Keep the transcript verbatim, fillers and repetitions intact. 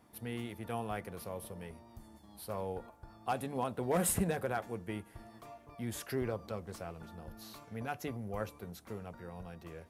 It's me. If you don't like it, it's also me. So I didn't want, the worst thing that could happen would be you screwed up Douglas Adams' notes. I mean, that's even worse than screwing up your own idea.